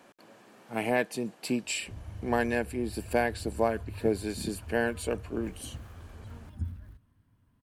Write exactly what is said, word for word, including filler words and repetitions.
I had to teach my nephews the facts of life because his parents are prudes.